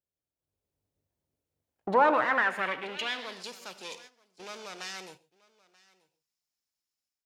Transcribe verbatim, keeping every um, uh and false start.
bo mi ana sara ɗum jangol jiffake nonno nani